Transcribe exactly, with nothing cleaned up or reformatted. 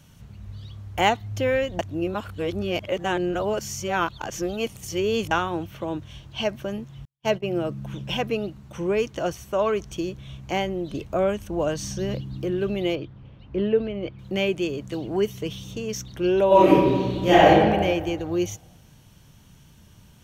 After that, down from heaven, having a having great authority, and the earth was illuminated. illuminated with his glory, yeah, illuminated with